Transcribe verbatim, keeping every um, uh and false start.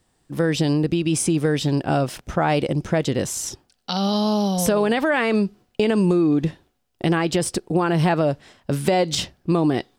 version, the B B C version of Pride and Prejudice. Oh. So whenever I'm in a mood and I just want to have a, a veg moment,